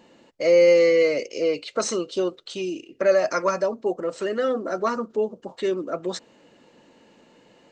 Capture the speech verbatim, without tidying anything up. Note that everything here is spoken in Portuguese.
É, é, tipo assim, que eu que para aguardar um pouco, né? Eu falei, não, aguarda um pouco, porque a bolsa